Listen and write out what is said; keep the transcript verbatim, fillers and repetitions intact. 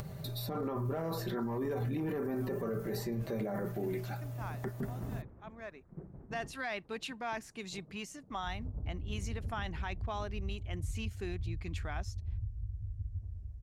Son nombrados y removidos libremente por el Presidente de la República. I'm ready. That's right. ButcherBox gives you peace of mind and easy to find high quality meat and seafood you can trust.